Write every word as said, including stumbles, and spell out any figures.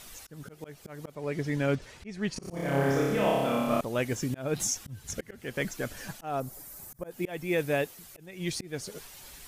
Tim Cook likes to talk about the legacy nodes. He's reached the point now where he's like, y'all know about the legacy nodes. It's like, okay, thanks, Tim. Um, but the idea that, and you see this